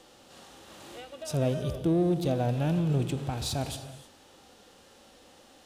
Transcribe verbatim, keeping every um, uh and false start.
Selain itu, jalanan menuju pasar